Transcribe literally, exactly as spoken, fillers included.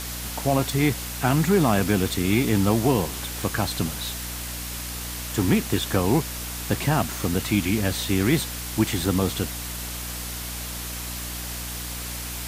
quality and reliability in the world for customers. To meet this goal, the cab from the T G S series, which is the most